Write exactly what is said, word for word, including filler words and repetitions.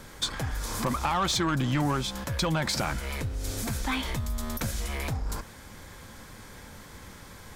From our sewer to yours, till next time. Bye.